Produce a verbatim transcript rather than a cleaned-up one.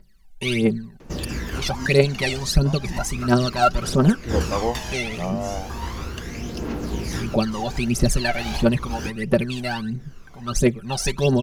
Eh, ellos creen que hay un santo que está asignado a cada persona. Eh, y cuando vos te inicias en la religión es como que determinan, no sé, no sé cómo,